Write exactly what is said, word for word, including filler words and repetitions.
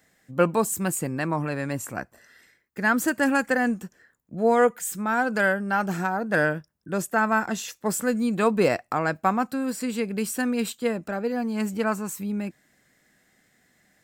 Blbost jsme si nemohli vymyslet. K nám se tehle trend work smarter, not harder dostává až v poslední době, ale pamatuju si, že když jsem ještě pravidelně jezdila za svými